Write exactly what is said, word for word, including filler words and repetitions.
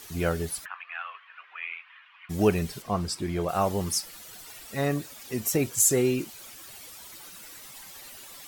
the artists coming out in a way they wouldn't on the studio albums. And it's safe to say